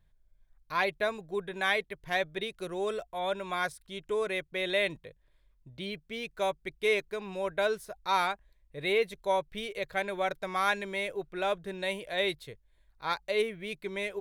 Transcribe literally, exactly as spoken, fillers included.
Item good night fabric roll on mosquito repellent, D P cupcake moulds आ raise coffee एखन वर्तमानमे उपलब्ध नहि अछि आ एहि वीकमे उपलब्ध हेतैक।